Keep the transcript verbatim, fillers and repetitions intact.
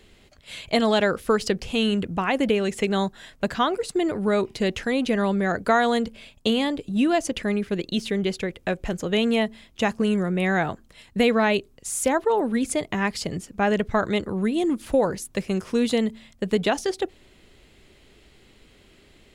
In a letter first obtained by the Daily Signal, the congressman wrote to Attorney General Merrick Garland and U S Attorney for the Eastern District of Pennsylvania, Jacqueline Romero. They write, several recent actions by the department reinforce the conclusion that the Justice Department